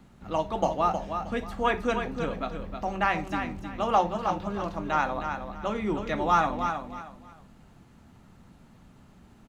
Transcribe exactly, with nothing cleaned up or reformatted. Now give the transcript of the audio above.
เราก็บอกว่าเฮ้ยช่วยเพื่อนผมเถอะแบบต้องได้จริงๆแล้วเราก็ทำเท่าที่เราทำได้แล้วแล้วอยู่แกมาว่าเรา